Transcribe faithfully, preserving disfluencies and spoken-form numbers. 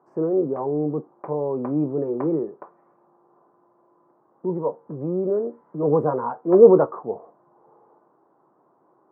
x는 영부터 이분의 일. 여기 봐. 위는 요거잖아. 요거보다 크고.